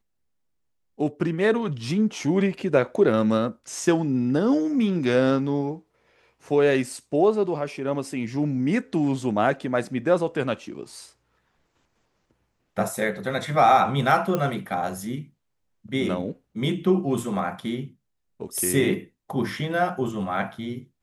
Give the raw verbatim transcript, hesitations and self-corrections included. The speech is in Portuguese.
O primeiro Jinchuriki da Kurama, se eu não me engano, foi a esposa do Hashirama Senju, Mito Uzumaki, mas me dê as alternativas. Tá certo. Alternativa A, Minato Namikaze. B, Não. Mito Uzumaki. Ok. C, Kushina Uzumaki.